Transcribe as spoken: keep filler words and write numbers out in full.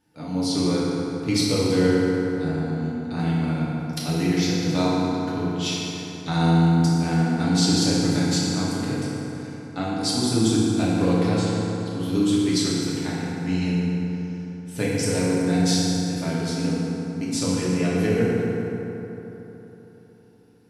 I'm also a peace builder. Um, I'm a, a leadership development coach, and um, I'm a suicide prevention advocate. And I suppose those would, and broadcaster. I suppose those would be sort of the kind of main things that I would mention if I was, you know, meet somebody in the elevator.